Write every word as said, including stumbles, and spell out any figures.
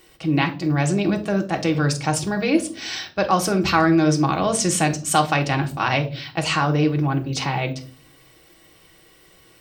connect and resonate with the, that diverse customer base, but also empowering those models to self-identify as how they would want to be tagged